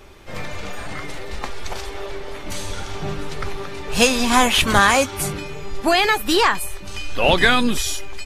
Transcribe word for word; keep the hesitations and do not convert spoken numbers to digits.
Hej, herr Schmidt. Buenos dias. Dagens